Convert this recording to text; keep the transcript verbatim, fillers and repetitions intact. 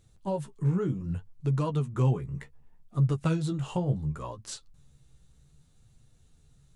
of Rune, the god of going, and the thousand home gods.